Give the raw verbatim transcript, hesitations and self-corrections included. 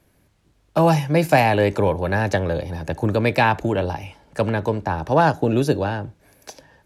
โอ้ยไม่แฟร์เลยโกรธหัวหน้าจังเลยนะแต่คุณก็ไม่กล้าพูดอะไรก้มหน้าก้มตาเพราะว่าคุณรู้สึกว่า